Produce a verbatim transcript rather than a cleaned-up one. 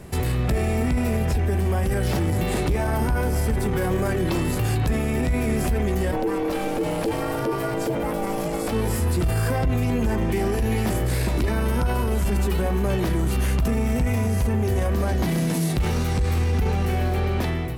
Ты теперь моя жизнь, я за тебя молюсь, ты за меня. С стихами на белый лист, я за тебя молюсь, ты за меня молись.